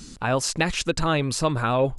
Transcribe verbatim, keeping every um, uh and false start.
I'll snatch the time somehow.